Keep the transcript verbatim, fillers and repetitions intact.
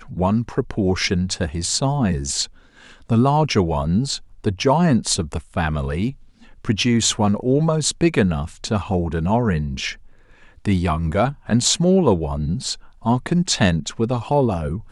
one proportion to his size. The larger ones, the giants of the family, produce one almost big enough to hold an orange. The younger and smaller ones are content with a hollow